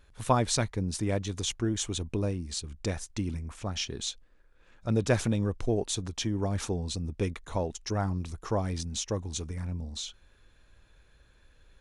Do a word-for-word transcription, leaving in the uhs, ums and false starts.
For five seconds the edge of the spruce was a blaze of death-dealing flashes, and the deafening reports of the two rifles and the big Colt drowned the cries and struggles of the animals.